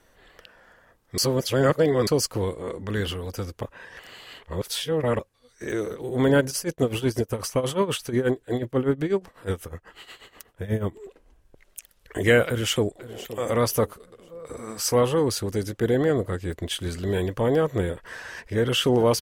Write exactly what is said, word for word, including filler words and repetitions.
Ну, вот я понимаю, Высоцкого ближе вот это. Вот все. У меня действительно в жизни так сложилось, что я не полюбил это. И я решил, раз так сложилось, вот эти перемены какие-то начались для меня непонятные, я решил воспользоваться